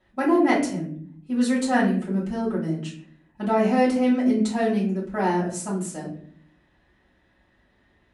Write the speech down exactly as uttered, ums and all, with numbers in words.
When I met him, he was returning from a pilgrimage, and I heard him intoning the prayer of sunset.